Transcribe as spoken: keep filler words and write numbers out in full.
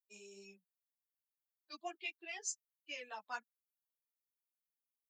¿Y tú por qué crees que la parte